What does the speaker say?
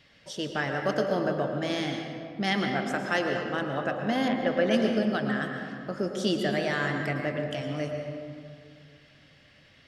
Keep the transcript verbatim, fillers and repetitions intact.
ขี่ไปแล้วก็ตะโกนไปบอกแม่แม่เหมือนแบบซักผ้าอยู่หลังบ้านบอกว่าแบบแม่เดี๋ยวไปเล่นกับเพื่อนก่อนนะก็คือขี่จักรยานกันไปเป็นแก๊งเลย